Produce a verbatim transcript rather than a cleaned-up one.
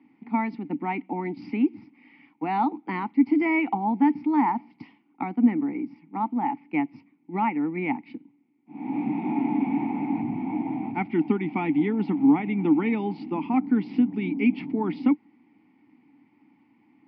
Cars with the bright orange seats. Well, after today, all that's left are the memories. Rob Leff gets rider reaction. After thirty-five years of riding the rails, the Hawker Siddeley H four sub